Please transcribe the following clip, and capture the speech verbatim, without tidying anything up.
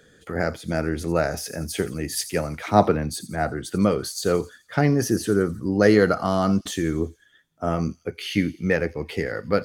perhaps matters less, and certainly skill and competence matters the most. So kindness is sort of layered onto um, acute medical care. But